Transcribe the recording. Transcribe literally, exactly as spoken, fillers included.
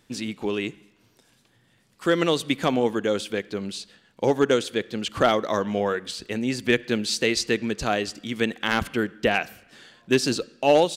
equally. Criminals become overdose victims. Overdose victims crowd our morgues, and these victims stay stigmatized even after death. This is also